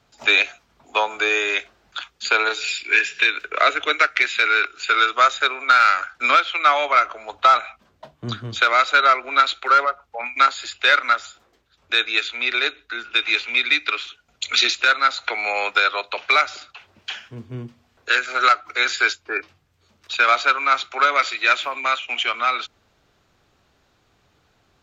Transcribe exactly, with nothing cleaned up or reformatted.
este, donde se les este, hace cuenta que se, le, se les va a hacer una, no es una obra como tal, uh-huh. se va a hacer algunas pruebas con unas cisternas de diez mil de diez mil litros, cisternas como de Rotoplas. Uh-huh. Esa es la, es este, se va a hacer unas pruebas y ya son más funcionales.